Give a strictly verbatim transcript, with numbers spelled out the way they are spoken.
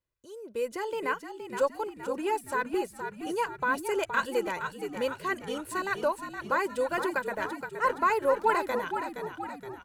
ᱤᱧ ᱵᱮᱡᱟᱨ ᱞᱮᱱᱟ ᱡᱚᱠᱷᱚᱱ ᱠᱩᱨᱤᱭᱟᱨ ᱥᱟᱨᱵᱷᱤᱥ ᱤᱧᱟᱹᱜ ᱯᱟᱨᱥᱮᱞᱮ ᱟᱫ ᱞᱮᱫᱟᱭ, ᱢᱮᱱᱠᱷᱟᱱ ᱤᱧ ᱥᱟᱞᱟᱜ ᱫᱚ ᱵᱟᱭ ᱡᱳᱜᱟᱡᱳᱜ ᱟᱠᱟᱫᱟ ᱟᱨ ᱵᱟᱭ ᱨᱚᱯᱚᱲ ᱟᱠᱟᱱᱟ ᱾